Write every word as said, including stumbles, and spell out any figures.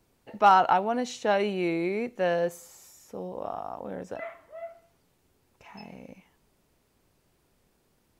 But I want to show you the, so, uh, where is it? Okay.